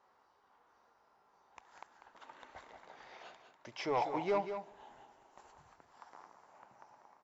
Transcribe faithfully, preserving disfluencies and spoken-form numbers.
Ты чё, охуел?